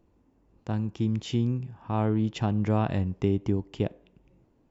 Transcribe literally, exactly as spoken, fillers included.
Tan Kim Ching Harichandra and Tay Teow Kiat